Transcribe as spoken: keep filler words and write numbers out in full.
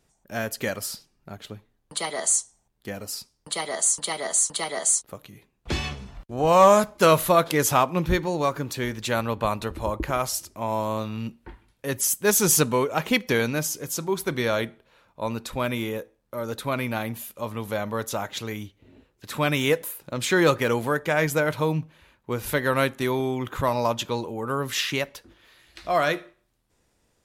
Uh, it's Geddes, actually. Geddes. Geddes. Geddes. Geddes. Geddes. Fuck you. What the fuck is happening, people? Welcome to the General Banter podcast on... It's... This is supposed... I keep doing this. It's supposed to be out on the twenty-eighth or the twenty-ninth of November. It's actually the twenty-eighth. I'm sure you'll get over it, guys, there at home, with figuring out the old chronological order of shit. Alright.